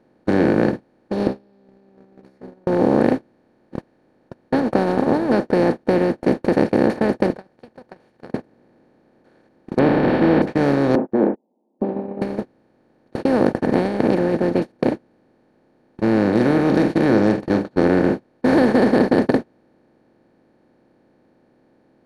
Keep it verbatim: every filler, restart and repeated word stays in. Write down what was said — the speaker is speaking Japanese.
うん、すごい。なんか音楽やってるって言ってたけど、それって楽器とか弾く？うん、じゃあ、うん、器用だね、いろいろできて。うん、いろいろできるよねってよく言われる。